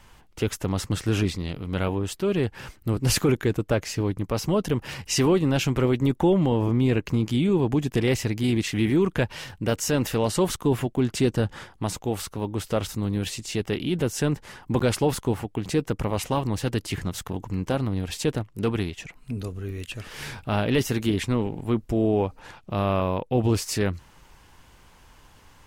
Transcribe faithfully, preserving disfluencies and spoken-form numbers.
текстом о смысле жизни в мировой истории. Ну, вот насколько это так, сегодня посмотрим. Сегодня нашим проводником в мир книги Иова будет Илья Сергеевич Вивюрка, доцент философского факультета Московского государственного университета и доцент богословского факультета православного Свято-Тихоновского гуманитарного университета. Добрый вечер. Добрый вечер. Илья Сергеевич, ну, вы по э, области